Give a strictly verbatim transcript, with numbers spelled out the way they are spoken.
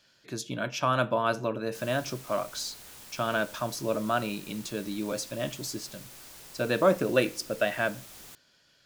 because, you know, China buys a lot of their financial products. China pumps a lot of money into the U S financial system. So they're both elites, but they have